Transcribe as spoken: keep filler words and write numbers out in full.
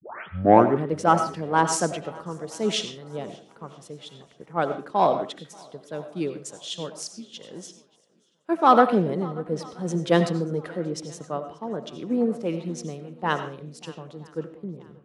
Margaret had exhausted her last subject of conversation, and yet conversation that could hardly be called, which consisted of so few and such short speeches. Her father came in, and with his pleasant gentlemanly courteousness of apology, reinstated his name and family in Mister Thornton's good opinion.